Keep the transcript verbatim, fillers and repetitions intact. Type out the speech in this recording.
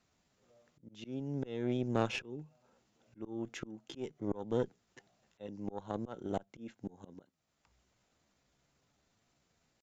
Jean Mary Marshall, Loh Choo Kiat Robert, and Mohamed Latiff Mohamed.